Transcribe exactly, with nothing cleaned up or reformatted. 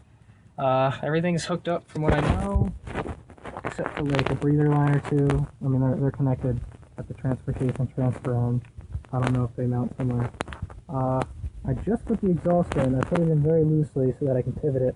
Uh, everything's hooked up from what I know, except for like a breather line or two. I mean, they're, they're connected at the transfer case and transfer end. I don't know if they mount somewhere. Uh, I just put the exhaust in. I put it in very loosely so that I can pivot it